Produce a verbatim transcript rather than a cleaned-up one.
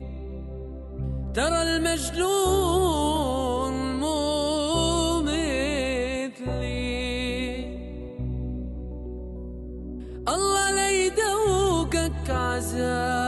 ترى المجنون مو مثلي، الله لا يدوقك عذاب.